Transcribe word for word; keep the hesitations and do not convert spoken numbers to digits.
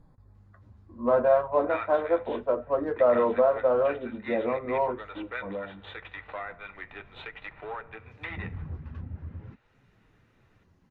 و در حال خلق فرصت‌های برابر برای دیگران رشد می‌کنند.